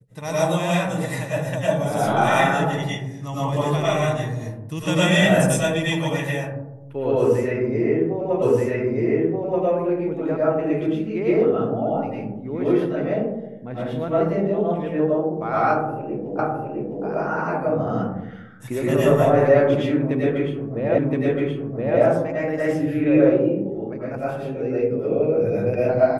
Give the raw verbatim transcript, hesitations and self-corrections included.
Entrada da moeda, né? Mas que não pode parar, né? Tu também, né? Você sabe bem como é que é. Pô, você aí, pô, você aí, pô, tava aqui por ligar pra ele, eu te liguei, mano, ontem, e hoje também, mas a gente não atendeu, não, porque eu tô ocupado. Falei, pô, falei, pô, caraca, mano. Queria trocar uma ideia contigo, tem tempo de conversa, tem tempo de conversa, como é que tá esse frio aí, pô, como é que tá esse frio aí,